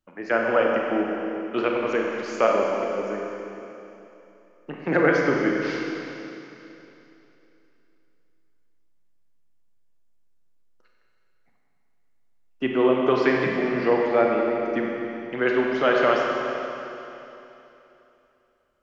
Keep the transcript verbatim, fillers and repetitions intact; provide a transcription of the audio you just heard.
Também já não é tipo. Eu já não consegue processar ou alguma coisa assim. Não é estúpido. Tipo, eu lembro que eu sei tipo uns jogos de anime que tipo, em vez do personagem chamar-se